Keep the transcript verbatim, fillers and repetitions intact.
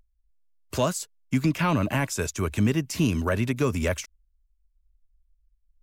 Plus, you can count on access to a committed team ready to go the extra